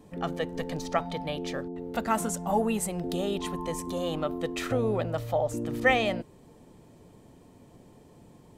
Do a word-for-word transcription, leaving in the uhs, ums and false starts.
of the, the constructed nature. Picasso's always engaged with this game of the true and the false, the vrai and